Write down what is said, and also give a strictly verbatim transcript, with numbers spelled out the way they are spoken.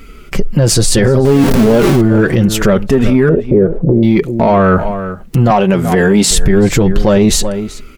necessarily what we're instructed here. We are not in a very spiritual place.